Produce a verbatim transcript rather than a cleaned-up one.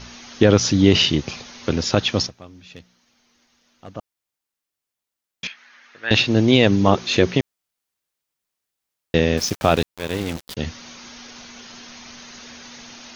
Yarısı yeşil. Böyle saçma sapan bir şey. Adam. Ben şimdi niye ma- şey yapayım? Ee, sipariş vereyim ki?